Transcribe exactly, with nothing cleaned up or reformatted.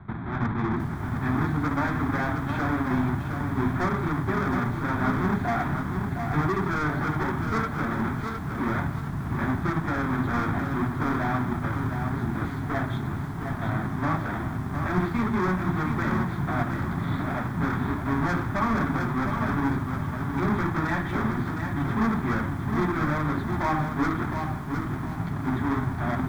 entities, and this is a micrographic showing the, showing the protein filaments uh, inside. And these are so-called filaments here, and thin filaments are actually pulled out because this is a stretched uh, muscle. And we see a few interesting things. Uh, uh, the, the most prominent of which are these interconnections between here. These are known as cross bridges between uh,